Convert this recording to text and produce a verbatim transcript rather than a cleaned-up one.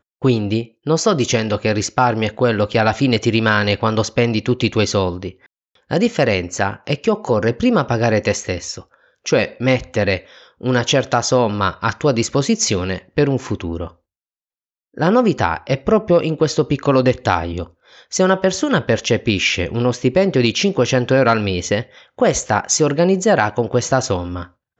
Quindi non sto dicendo che il risparmio è quello che alla fine ti rimane quando spendi tutti i tuoi soldi. La differenza è che occorre prima pagare te stesso, cioè mettere una certa somma a tua disposizione per un futuro. La novità è proprio in questo piccolo dettaglio. Se una persona percepisce uno stipendio di cinquecento euro al mese, questa si organizzerà con questa somma.